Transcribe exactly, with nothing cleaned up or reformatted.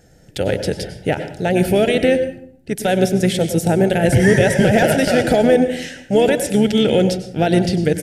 bedeutet. Ja, lange Vorrede. Die zwei müssen sich schon zusammenreißen. Nun erstmal herzlich willkommen, Moritz Ludl und Valentin Metz.